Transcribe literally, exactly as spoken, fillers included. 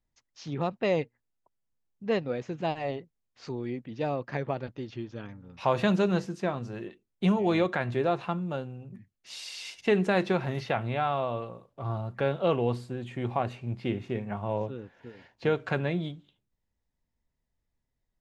喜欢被认为是在属于比较开发的地区这样子。好像真的是这样子，因为我有感觉到他们现在就很想要呃跟俄罗斯去划清界限，然后是是就是，可能以